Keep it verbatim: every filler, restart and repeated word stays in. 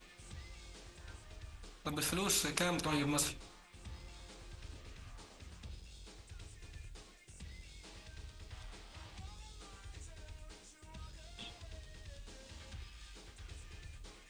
طب الفلوس كام طيب مثلا؟